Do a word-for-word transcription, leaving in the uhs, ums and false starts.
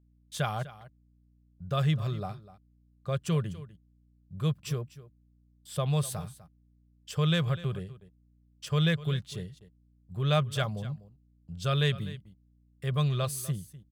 ଚାଟ୍, ଦହିଭଲ୍ଲା, କଚୋଡ଼ି, ଗୁପଚୁପ୍, ସମୋସା, ଛୋଲେ ଭଟୁରେ, ଛୋଲେ କୁଲ୍‌ଚେ, ଗୁଲାବ୍ ଜାମୁନ୍, ଜଲେବି ଏବଂ ଲସ୍ସି